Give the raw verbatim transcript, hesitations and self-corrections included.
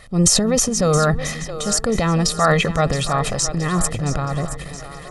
When service is over, just go down as far as your brother's office and ask him about it.